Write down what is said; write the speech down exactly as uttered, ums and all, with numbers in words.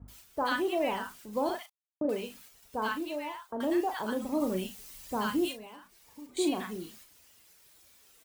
काही वेळा वर मुळे, काही वेळा आनंद अनुभवणे, काही वेळा खुशी नाही.